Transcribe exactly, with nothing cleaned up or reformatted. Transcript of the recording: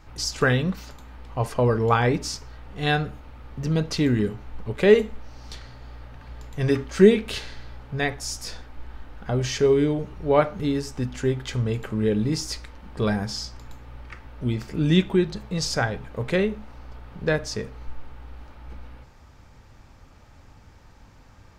strength of our lights and the material. Okay, and the trick next, I will show you what is the trick to make realistic glass with liquid inside. Okay, that's it.